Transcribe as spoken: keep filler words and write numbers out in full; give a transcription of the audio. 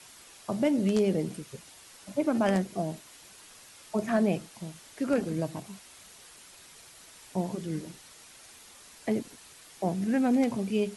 어, 맨 위에 왼쪽에. 페이퍼 밸런스, 어, 어, 잔액, 어, 그걸 눌러봐봐. 어, 그거 눌러. 아니, 어, 누르면은 거기에